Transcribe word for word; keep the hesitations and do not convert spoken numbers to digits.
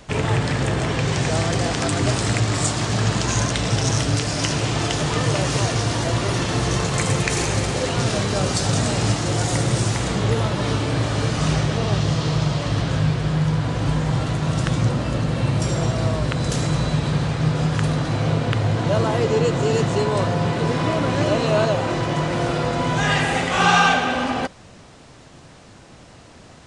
يلا عيد ريد ريد سيمون ايوه ايوه